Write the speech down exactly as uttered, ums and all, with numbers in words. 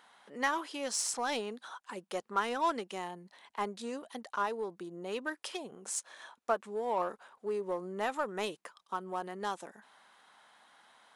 Now he is slain, I get my own again, and you and I will be neighbor kings, but war we will never make on one another."